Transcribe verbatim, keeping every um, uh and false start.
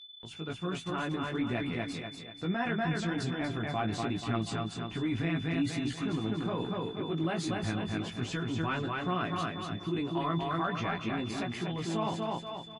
For the first time in three decades, the matter concerns an effort by the City Council to revamp D C's criminal code. It would lessen penalties for certain violent crimes, including armed carjacking and sexual assault.